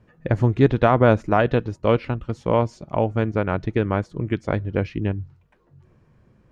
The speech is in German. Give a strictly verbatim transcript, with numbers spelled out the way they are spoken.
Er fungierte dabei als Leiter des Deutschland-Ressorts, auch wenn seine Artikel meist ungezeichnet erschienen.